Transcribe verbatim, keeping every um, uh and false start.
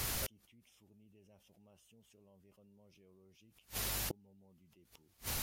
L'altitude fournit des informations sur l'environnement géologique au moment du dépôt.